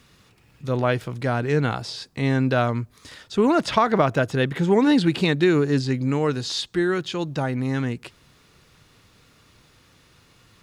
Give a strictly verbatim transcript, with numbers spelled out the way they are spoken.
the life of God in us. And um, so we want to talk about that today, because one of the things we can't do is ignore the spiritual dynamic